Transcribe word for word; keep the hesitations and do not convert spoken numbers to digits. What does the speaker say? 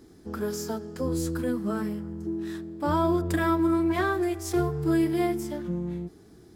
Красоту скрывает по утрам румяный теплый ветер.